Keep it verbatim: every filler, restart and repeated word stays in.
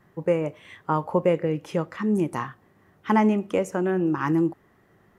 고백, 고백을 기억합니다. 하나님께서는 많은